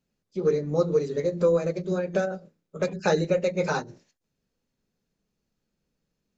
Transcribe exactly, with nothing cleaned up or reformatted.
কি বলি, মদ বলি যেটাকে, তো এরা কিন্তু অনেকটা ওটাকে খায়, লিকারটাকে খায়।